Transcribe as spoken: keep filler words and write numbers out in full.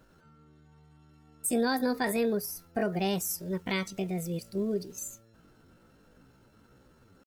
Se nós não fazemos progresso na prática das virtudes,